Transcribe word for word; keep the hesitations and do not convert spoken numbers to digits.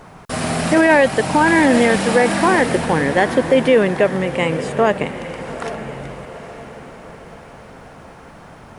Here we are at the corner, and there's a red car at the corner. That's what they do in government gang stalking.